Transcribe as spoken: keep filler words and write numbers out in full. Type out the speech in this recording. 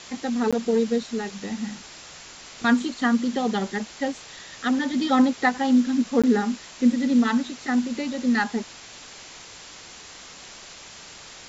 একটা ভালো পরিবেশ লাগবে, হ্যাঁ। মানসিক শান্তিটাও দরকার, বিকজ আমরা যদি অনেক টাকা ইনকাম করলাম কিন্তু যদি মানসিক শান্তিটাই যদি না থাকে